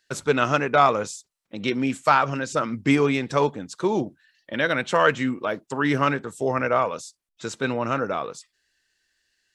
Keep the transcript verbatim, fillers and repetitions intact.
spend a hundred dollars and get me five hundred something billion tokens. Cool. And they're going to charge you like three hundred to four hundred dollars to spend one hundred dollars.